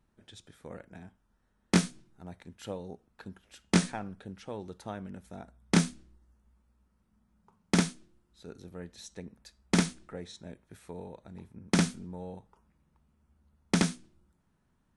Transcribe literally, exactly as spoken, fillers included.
just before it now, and I control con can control the timing of that, so it's a very distinct grace note before, and even even more